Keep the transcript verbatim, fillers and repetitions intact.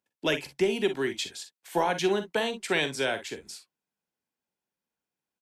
like data breaches, fraudulent bank transactions.